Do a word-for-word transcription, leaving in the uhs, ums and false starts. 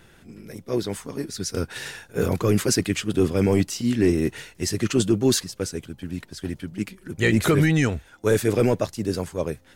N'aille pas aux enfoirés, parce que ça, euh, encore une fois, c'est quelque chose de vraiment utile et, et c'est quelque chose de beau ce qui se passe avec le public, parce que les publics, le public il y a une communion. Fait, ouais, fait vraiment partie des enfoirés.